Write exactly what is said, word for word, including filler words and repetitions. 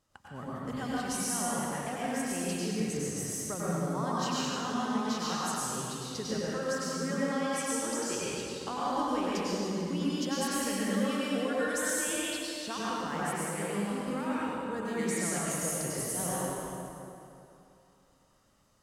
that helps you sell at every stage of your business, from the launch your online shop stage to the first real-life store stage, all the way to when we just hit a million orders stage. Shopify is the way you grow, whether you're selling stuff to sell